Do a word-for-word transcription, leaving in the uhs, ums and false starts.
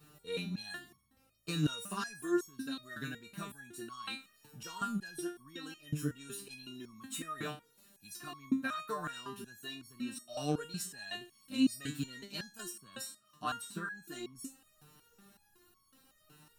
Amen. In the five verses that we're going to be covering tonight, John doesn't really introduce any new material. He's coming back around to the things that he has already said, and he's making an emphasis on certain things